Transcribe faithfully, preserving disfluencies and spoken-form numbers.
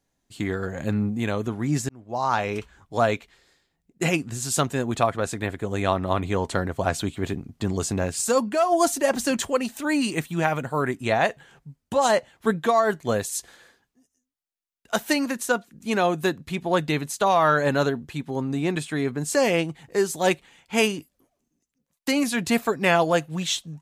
here, and you know the reason why, like, hey, this is something that we talked about significantly on on Heel Turn if last week you didn't didn't listen to us, so go listen to episode twenty-three if you haven't heard it yet. But regardless, a thing that's up, you know, that people like David Starr and other people in the industry have been saying is like, hey, things are different now. Like, we sh-